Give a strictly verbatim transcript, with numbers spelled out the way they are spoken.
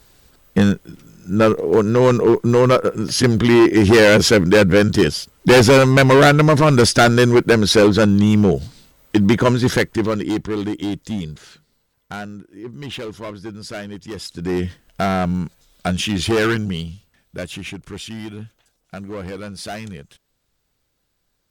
In, not, no, no, no, not simply here as Seventh-day Adventists. There's a memorandum of understanding with themselves and N E M O. It becomes effective on April the eighteenth. And if Michelle Forbes didn't sign it yesterday, um, and she's hearing me, that she should proceed and go ahead and sign it.